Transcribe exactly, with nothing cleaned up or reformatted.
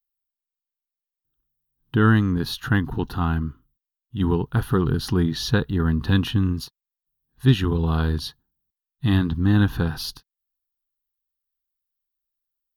During this tranquil time, you will effortlessly set your intentions, visualize, and manifest.